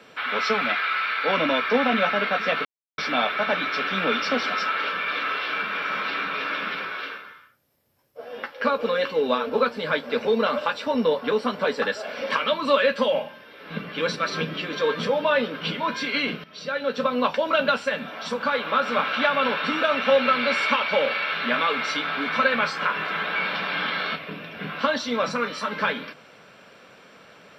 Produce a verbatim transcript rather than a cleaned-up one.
ご勝目。大野の投打にわたる活躍、福島は再び貯金をいちとしました。カープの江藤はごがつに入ってホームランはちほんの量産体制です。頼むぞ江藤。広島市民球場超満員気持ちいい。試合の序盤はホームラン合戦。初回まずは檜山のツーランホームランでスタート。山内打たれました。阪神はさらにさんかい